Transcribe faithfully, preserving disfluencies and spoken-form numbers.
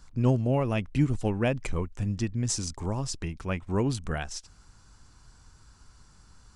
no more like beautiful Redcoat than did Missus Grosbeak like Rosebreast.